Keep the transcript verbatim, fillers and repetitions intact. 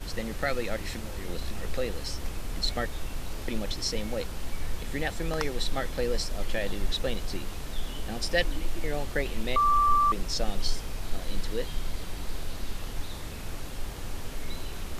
then you're probably already familiar with Smart Playlist. And Smart pretty much the same way. If you're not familiar with Smart Playlist, I'll try to explain it to you. Now instead of making your own crate and manually putting the songs uh, into it,